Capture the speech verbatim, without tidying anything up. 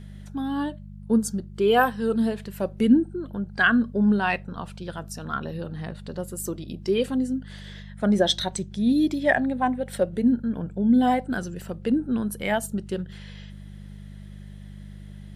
mal uns mit der Hirnhälfte verbinden und dann umleiten auf die rationale Hirnhälfte. Das ist so die Idee von diesem, von dieser Strategie, die hier angewandt wird, verbinden und umleiten. Also wir verbinden uns erst mit dem